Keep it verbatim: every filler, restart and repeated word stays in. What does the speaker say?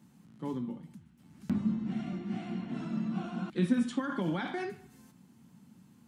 Golden Boy. Is his twerk a weapon?